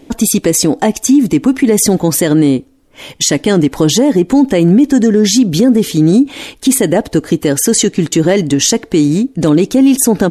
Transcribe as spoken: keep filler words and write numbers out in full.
participation active des populations concernées. Chacun des projets répond à une méthodologie bien définie qui s'adapte aux critères socioculturels de chaque pays dans lesquels ils sont implantés.